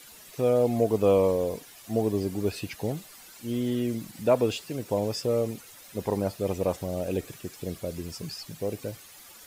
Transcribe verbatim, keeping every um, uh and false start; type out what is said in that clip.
мога да, мога да загубя всичко. И да, бъдещите ми планове са на първо място да разрасна Electric Extreme, това е бизнеса ми с моторите.